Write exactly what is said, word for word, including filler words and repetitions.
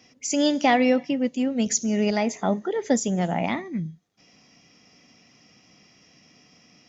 Singing karaoke with you makes me realize how good of a singer I am.